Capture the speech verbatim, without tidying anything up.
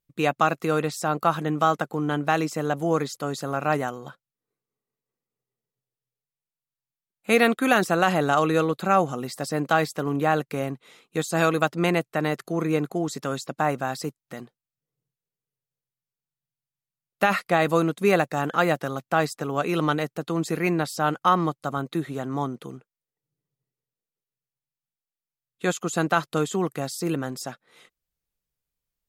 pia partioidessaan kahden valtakunnan välisellä vuoristoisella rajalla. Heidän kylänsä lähellä oli ollut rauhallista sen taistelun jälkeen, jossa he olivat menettäneet kurjen kuusitoista päivää sitten. Tähkä ei voinut vieläkään ajatella taistelua ilman, että tunsi rinnassaan ammottavan tyhjän montun. Joskus hän tahtoi sulkea silmänsä,